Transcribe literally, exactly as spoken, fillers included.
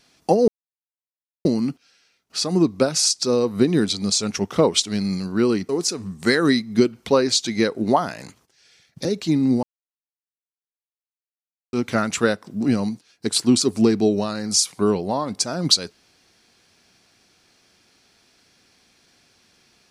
own some of the best uh, vineyards in the Central Coast. I mean, really, so it's a very good place to get wine. Aching wine, the contract, you know, exclusive label wines for a long time because I